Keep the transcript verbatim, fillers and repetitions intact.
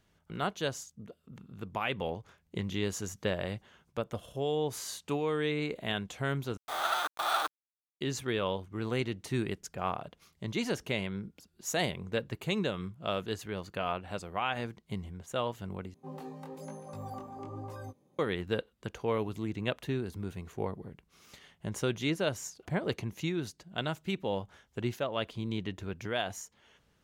not just the Bible in Jesus' day, but the whole story and terms of Israel related to its God. And Jesus came saying that the kingdom of Israel's God has arrived in himself, and what he's story that the Torah was leading up to is moving forward. And so Jesus apparently confused enough people that he felt like he needed to address